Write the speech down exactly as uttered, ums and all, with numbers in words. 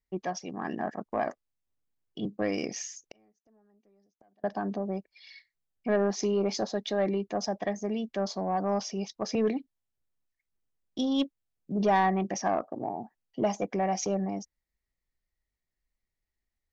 si mal no recuerdo. Y pues en este momento ellos están tratando de reducir esos ocho delitos a tres delitos o a dos si es posible. Y ya han empezado como las declaraciones